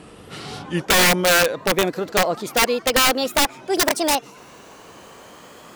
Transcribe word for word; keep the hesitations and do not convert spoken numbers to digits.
I tam powiemy krótko o historii tego miejsca. Później wrócimy